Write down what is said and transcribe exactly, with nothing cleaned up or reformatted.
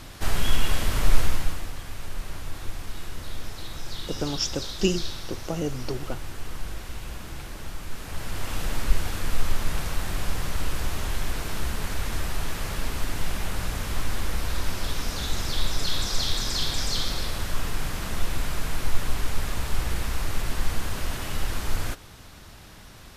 Потому что ты тупая дура.